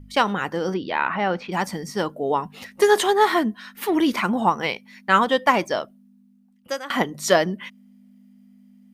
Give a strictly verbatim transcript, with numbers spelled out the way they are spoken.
像马德里啊，还有其他城市的国王，真的穿得很富丽堂皇欸，然后就带着真的很真